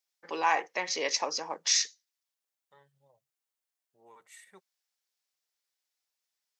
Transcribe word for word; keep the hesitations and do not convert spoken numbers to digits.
不辣，但是也超级好吃。嗯，我去